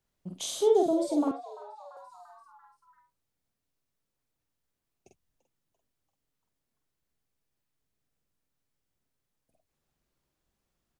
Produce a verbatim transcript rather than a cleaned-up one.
吃的东西吗？